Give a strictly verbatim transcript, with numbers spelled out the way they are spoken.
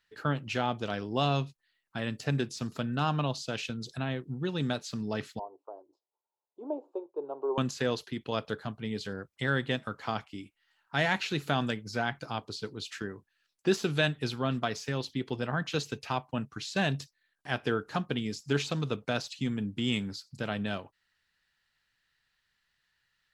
current job that I love. I attended some phenomenal sessions, and I really met some lifelong friends. You may think the number one salespeople at their companies are arrogant or cocky. I actually found the exact opposite was true. This event is run by salespeople that aren't just the top one percent at their companies. They're some of the best human beings that I know.